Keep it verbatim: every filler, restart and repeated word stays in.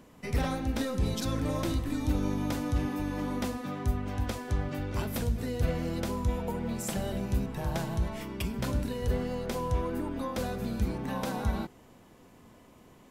È grande ogni giorno di più. Affronteremo ogni salita che incontreremo lungo la vita.